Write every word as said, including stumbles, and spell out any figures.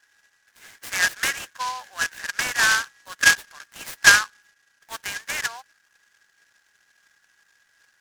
Seas médico o enfermera o transportista o tendero